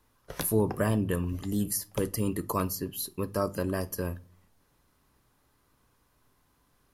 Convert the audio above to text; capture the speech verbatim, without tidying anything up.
For Brandom, beliefs pertain to concepts; without the latter,